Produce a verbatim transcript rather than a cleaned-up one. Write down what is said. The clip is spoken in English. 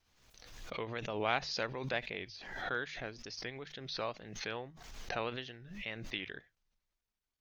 Over the last several decades, Hirsch has distinguished himself in film, television, and theatre.